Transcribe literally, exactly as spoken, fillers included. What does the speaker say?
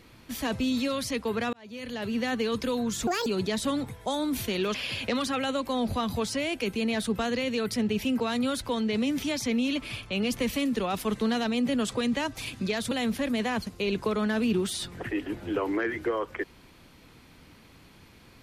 Zapillo se cobraba ayer la vida de otro usuario. Ya son once los. Hemos hablado con Juan José, que tiene a su padre de ochenta y cinco años con demencia senil en este centro. Afortunadamente, nos cuenta, ya su la enfermedad, el coronavirus. Sí, los médicos que